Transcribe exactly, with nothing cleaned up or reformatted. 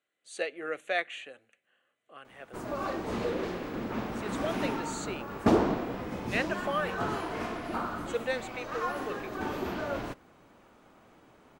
Set your affection on heaven. See, it's one thing to seek and to find. Sometimes people are looking.